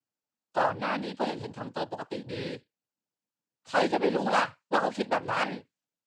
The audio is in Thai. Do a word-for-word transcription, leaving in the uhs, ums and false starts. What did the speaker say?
ก่อนหน้านี้เขาเห็นทำตัวปกติดีใครจะไปรู้ล่ะว่าเขาคิดแบบนั้น